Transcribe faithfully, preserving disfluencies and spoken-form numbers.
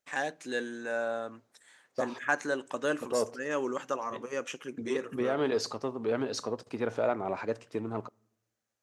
محات لل صح. المحات للقضية إسقاطات. الفلسطينية والوحدة العربية بشكل بي كبير. بيعمل إسقاطات بيعمل إسقاطات كتيرة فعلًا على حاجات كتير منها الق